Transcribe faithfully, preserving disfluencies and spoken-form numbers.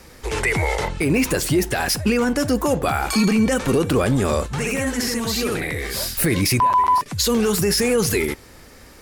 Temo. En estas fiestas, levanta tu copa y brinda por otro año de grandes emociones. Felicidades. Son los deseos de